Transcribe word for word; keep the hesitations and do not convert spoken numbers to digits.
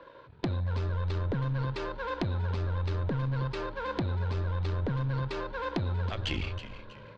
Aqui.